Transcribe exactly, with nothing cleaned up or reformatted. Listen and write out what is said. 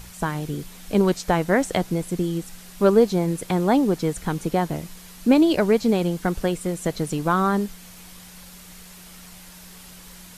society in which diverse ethnicities, religions, and languages come together, many originating from places such as Iran,